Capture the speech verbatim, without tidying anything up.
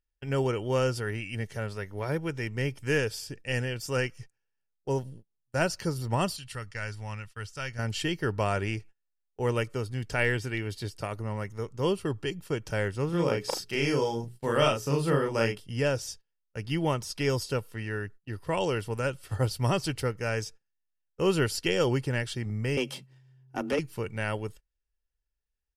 know what it was, or he, you know, kind of was like, why would they make this? And it's like, well, that's because the monster truck guys wanted for a Saigon Shaker body, or like those new tires that he was just talking about. Like th- those were Bigfoot tires. Those are like scale for us. Those are like, yes, like you want scale stuff for your, your crawlers. Well, that for us monster truck guys, those are scale. We can actually make a Bigfoot now with